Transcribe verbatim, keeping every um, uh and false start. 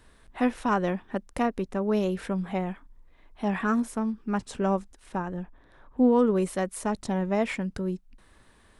Her father had kept it away from her, her handsome, much-loved father, who always had such an aversion to it.